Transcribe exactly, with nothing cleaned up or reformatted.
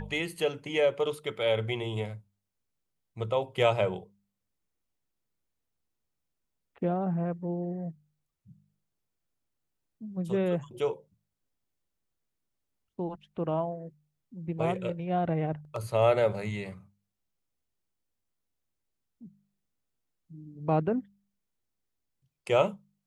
तेज चलती है पर उसके पैर भी नहीं है। बताओ क्या है वो। क्या है वो? मुझे सोचो सोचो। सोच तो रहा हूँ, भाई दिमाग में अ- नहीं आ रहा यार। आसान है भाई ये। बादल। क्या?